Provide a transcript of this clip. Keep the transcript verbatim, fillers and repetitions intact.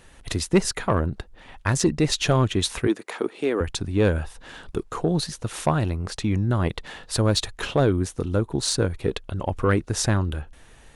It is this current, as it discharges through the coherer to the earth, that causes the filings to unite so as to close the local circuit and operate the sounder.